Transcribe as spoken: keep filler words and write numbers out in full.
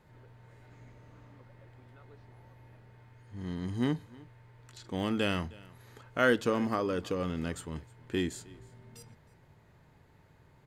Mm-hmm. It's going down. All right, y'all. I'm going to holler at y'all in the next one. Peace.